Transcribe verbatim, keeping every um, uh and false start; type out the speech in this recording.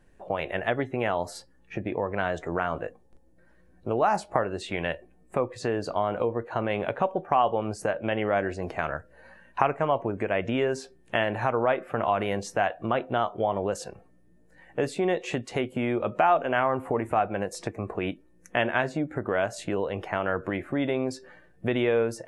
point, and everything else should be organized around it. And the last part of this unit focuses on overcoming a couple problems that many writers encounter: how to come up with good ideas, and how to write for an audience that might not want to listen. This unit should take you about an hour and forty-five minutes to complete, and as you progress, you'll encounter brief readings, videos,